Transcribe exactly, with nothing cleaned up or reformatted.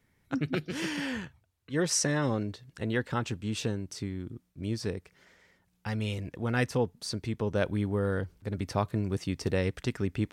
Your sound and your contribution to music, I mean, when I told some people that we were going to be talking with you today, particularly people